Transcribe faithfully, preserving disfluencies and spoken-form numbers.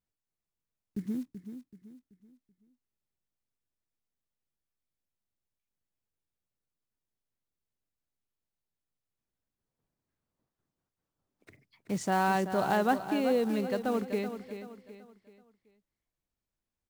Ujú, ujú, ujú, ujú, ujú. Exacto. Además que me encanta porque